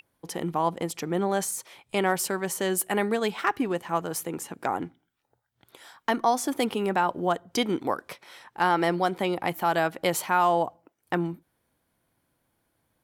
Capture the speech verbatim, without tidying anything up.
to involve instrumentalists in our services, and I'm really happy with how those things have gone. I'm also thinking about what didn't work. Um, and one thing I thought of is how I'm